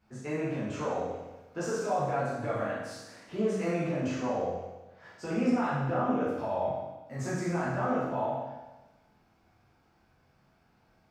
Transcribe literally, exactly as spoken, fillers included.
is in control. This is called God's governance. He's in control. So he's not done with Paul, and since he's not done with Paul,